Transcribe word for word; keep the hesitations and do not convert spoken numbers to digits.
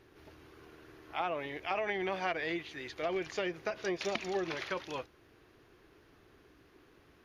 I don't even I don't even know how to age these, but I would say that that thing's not more than a couple of